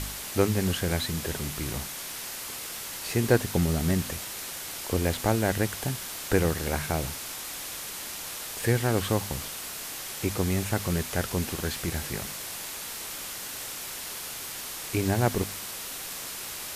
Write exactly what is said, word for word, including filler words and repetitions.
donde no serás interrumpido. Siéntate cómodamente, con la espalda recta pero relajada. Cierra los ojos y comienza a conectar con tu respiración. Inhala profundamente.